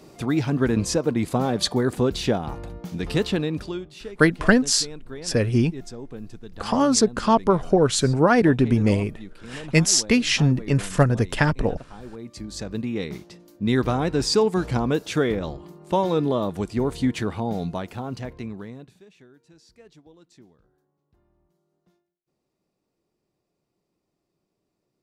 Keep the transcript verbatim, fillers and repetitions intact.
three hundred seventy-five square foot shop. The kitchen includes Great Prince, said he, cause a copper horse and rider to be made and stationed in front of the Capitol. Highway two seventy-eight. Nearby the Silver Comet Trail. Fall in love with your future home by contacting Rand Fisher to schedule a tour.